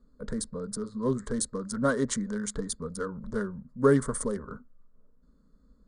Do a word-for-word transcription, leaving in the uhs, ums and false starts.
Uh, taste buds. Those, those are taste buds. They're not itchy. They're just taste buds. They're they're ready for flavor.